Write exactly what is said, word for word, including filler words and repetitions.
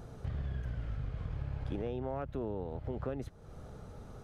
Que nem moto com cano